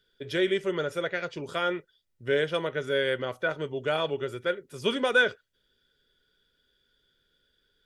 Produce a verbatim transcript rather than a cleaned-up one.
ג'יי ליפוי מנסה לקחת שולחן, ויש שם כזה מאבטח מבוגר, והוא כזה, תזוז עם הדרך.